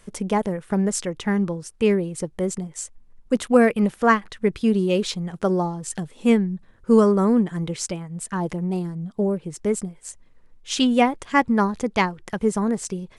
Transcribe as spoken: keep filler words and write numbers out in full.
altogether from Mister Turnbull's theories of business, which were in flat repudiation of the laws of him who alone understands either man or his business. She yet had not a doubt of his honesty,